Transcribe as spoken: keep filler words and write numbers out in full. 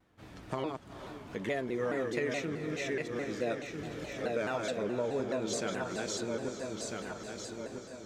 Again, the orientation is that the house will lower those sounds.